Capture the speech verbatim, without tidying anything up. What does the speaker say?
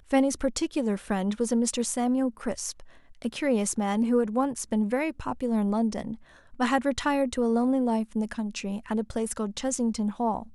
Fanny's particular friend was a Mister Samuel Crisp, a curious man who had once been very popular in London, but had retired to a lonely life in the country at a place called Chessington Hall.